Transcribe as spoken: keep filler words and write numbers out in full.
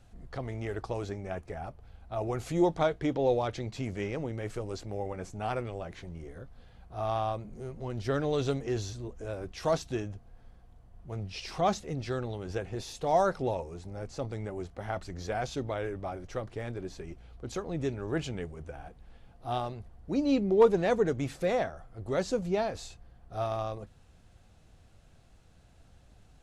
coming near to closing that gap. Uh, when fewer people are watching T V, and we may feel this more when it's not an election year, um, when journalism is uh, trusted, when trust in journalism is at historic lows, and that's something that was perhaps exacerbated by the Trump candidacy, but certainly didn't originate with that, um, we need more than ever to be fair. Aggressive, yes. Uh,